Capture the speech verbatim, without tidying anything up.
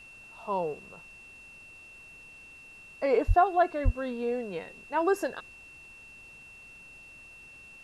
home. It felt like a reunion. Now listen,